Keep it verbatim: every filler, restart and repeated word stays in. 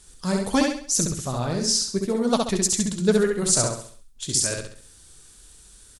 "I quite sympathise with your reluctance to deliver it yourself," she said.